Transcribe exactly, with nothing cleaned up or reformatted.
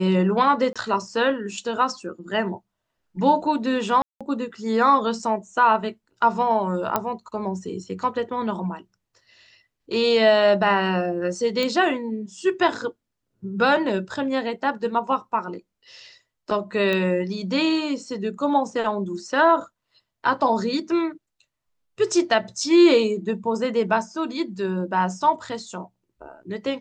Et loin d'être la seule, je te rassure, vraiment. Beaucoup de gens, beaucoup de clients ressentent ça avec, avant, euh, avant de commencer. C'est complètement normal. Et euh, bah, c'est déjà une super bonne première étape de m'avoir parlé. Donc, euh, l'idée, c'est de commencer en douceur, à ton rythme, petit à petit, et de poser des bases solides, euh, bah, sans pression. Euh, ne t'inquiète